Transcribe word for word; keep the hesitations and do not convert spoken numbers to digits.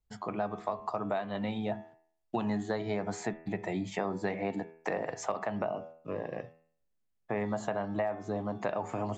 كلها بتفكر بأنانية، وإن إزاي هي بس اللي تعيش، أو إزاي هي اللي ت- سواء كان بقى في في مثلا لعب زي ما أنت، أو في